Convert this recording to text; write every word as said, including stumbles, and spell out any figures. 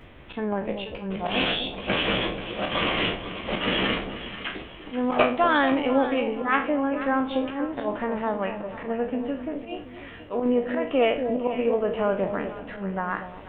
kind of like a chicken breast. And then when we're done, it won't be exactly like ground chicken. It will kind of have like this kind of a consistency. But when you cook it, you won't be able to tell a difference between that